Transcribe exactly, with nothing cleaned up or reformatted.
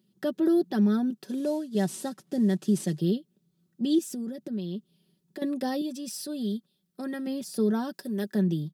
कपिड़ो तमामु थुल्हो या सख़्तु न थी सघे। ॿी सूरत में कनगाईअ जी सुई उन में सोराख़ न कंदी।